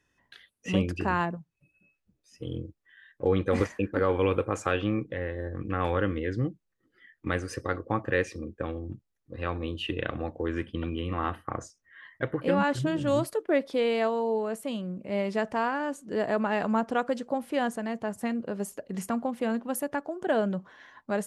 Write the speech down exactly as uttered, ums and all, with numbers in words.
Sim, Muito de- caro. sim. Ou então você tem que pagar o valor da passagem é, na hora mesmo, mas você paga com acréscimo. Então, realmente é uma coisa que ninguém lá faz. É porque Eu não acho tem. justo porque é o, assim, é, já tá, é uma, é uma troca de confiança, né? Tá sendo, você- eles estão confiando que você está comprando. Agora,